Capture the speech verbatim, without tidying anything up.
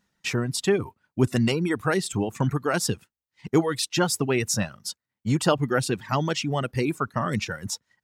Insurance too, with the Name Your Price tool from Progressive. It works just the way it sounds. You tell Progressive how much you want to pay for car insurance,